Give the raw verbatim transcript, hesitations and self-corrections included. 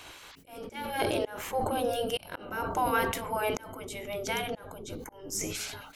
Entebbe ina fukwe nyingi ambapo watu huenda kujivinjari na kujipumzisha.